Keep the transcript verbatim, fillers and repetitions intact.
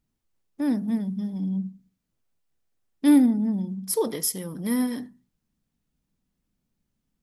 うんうんうん。うんうん。そうですよね。